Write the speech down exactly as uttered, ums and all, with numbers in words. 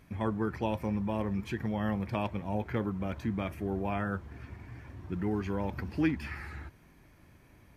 Hardware cloth on the bottom, chicken wire on the top, and all covered by two by four wire. The doors are all complete.